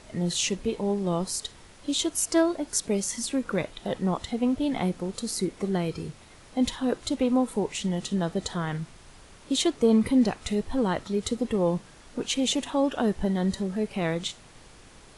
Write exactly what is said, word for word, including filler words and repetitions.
and this should be all lost, he should still express his regret at not having been able to suit the lady, and hope to be more fortunate another time. He should then conduct her politely to the door, which he should hold open until her carriage